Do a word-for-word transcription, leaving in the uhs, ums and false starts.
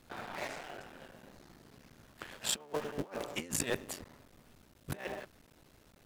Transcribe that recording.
So what is it that